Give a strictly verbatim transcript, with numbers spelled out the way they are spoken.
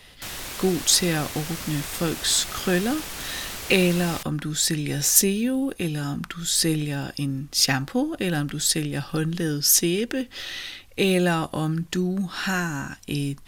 god til at ordne folks krøller, eller om du sælger S E O, eller om du sælger en shampoo, eller om du sælger håndlavet sæbe, eller om du har et